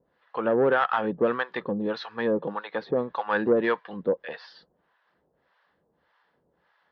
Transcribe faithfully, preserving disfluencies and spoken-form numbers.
Colabora habitualmente con diversos medios de comunicación como eldiario punto es.